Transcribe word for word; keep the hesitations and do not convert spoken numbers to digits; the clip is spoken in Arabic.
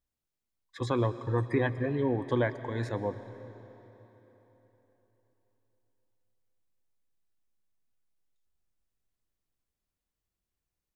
خصوصا لو كررتيها تاني وطلعت كويسة برضه.